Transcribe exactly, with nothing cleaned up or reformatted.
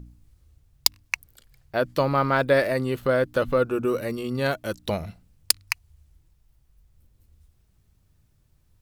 Etɔ mama ɖe enyi ƒe teƒe ɖoɖo enyi nye etɔ̃.